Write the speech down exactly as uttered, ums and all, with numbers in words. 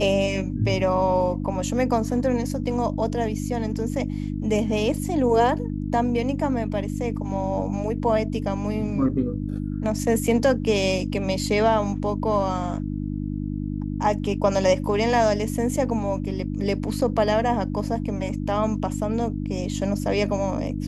Eh, pero como yo me concentro en eso, tengo otra visión. Entonces, desde ese lugar tan biónica me parece como muy poética, muy, Muy bien. no sé, siento que, que me lleva un poco a, a que cuando la descubrí en la adolescencia, como que le, le puso palabras a cosas que me estaban pasando que yo no sabía cómo